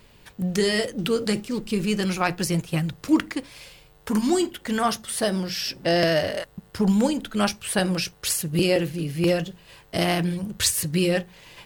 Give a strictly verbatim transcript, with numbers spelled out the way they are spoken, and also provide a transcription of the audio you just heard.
de, do, daquilo que a vida nos vai presenteando, porque por muito que nós possamos, uh, por muito que nós possamos perceber, viver, um, perceber,